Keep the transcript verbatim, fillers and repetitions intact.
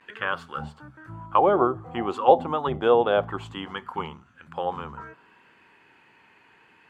the cast list. However, he was ultimately billed after Steve McQueen and Paul Newman.